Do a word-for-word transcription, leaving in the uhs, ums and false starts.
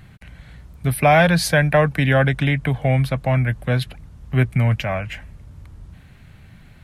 The flyer is sent out periodically to homes upon request with no charge.